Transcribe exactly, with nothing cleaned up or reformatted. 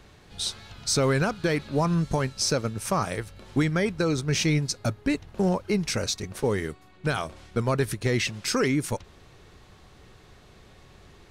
So in update one point seven five, we made those machines a bit more interesting for you. Now, the modification tree for